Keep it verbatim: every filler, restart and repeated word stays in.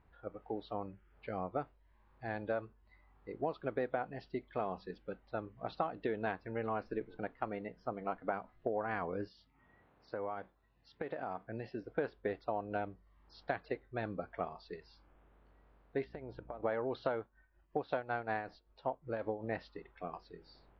of a course on Java, and um, it was going to be about nested classes, but um, I started doing that and realised that it was going to come in at something like about four hours, so I split it up, and this is the first bit on um, static member classes. These things, by the way, are also also known as top-level nested classes.